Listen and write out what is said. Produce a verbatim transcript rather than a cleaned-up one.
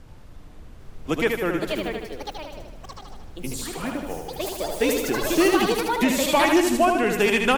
Look at thirty-two. In spite of all, they still sinned. Despite his wonders, they did not.